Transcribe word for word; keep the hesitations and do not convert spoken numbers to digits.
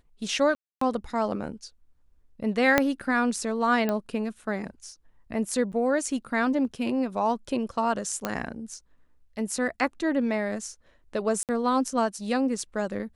he shortly called a parliament, and there he crowned Sir Lionel king of France, and Sir Bors he crowned him king of all King Claudas' lands, and Sir Ector de Maris, that was Sir Launcelot's youngest brother,